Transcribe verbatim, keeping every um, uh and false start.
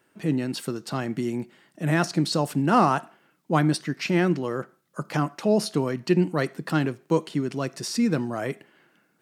opinions for the time being and ask himself not why Mister Chandler or Count Tolstoy didn't write the kind of book he would like to see them write,